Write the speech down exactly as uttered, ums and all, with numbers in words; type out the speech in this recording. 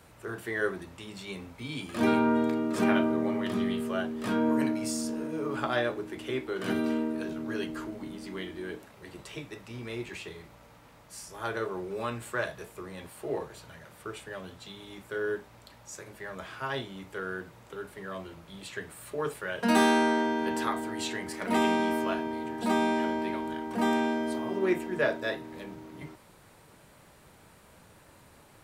Third finger over the D, G, and B. It's kind of the one way to do E flat. We're going to be so high up with the capo there. There's a really cool, easy way to do it. We can take the D major shape, slide it over one fret to three and four. So now I got first finger on the G third, second finger on the high E third, third finger on the B string fourth fret. The top three strings kind of make an E flat major. So you kind of dig on that. So all the way through that, that and